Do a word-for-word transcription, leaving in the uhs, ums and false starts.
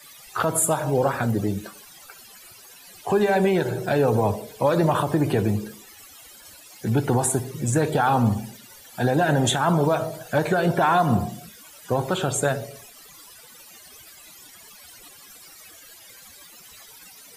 خد صاحبه وراح عند بنته. خد يا امير. ايوه يا بابا. اقعدي مع خطيبك يا بنت. البنت بصت، ازيك يا عمو؟ قال لا انا مش عمو بقى. قالت له انت عمو. تلتاشر سنة.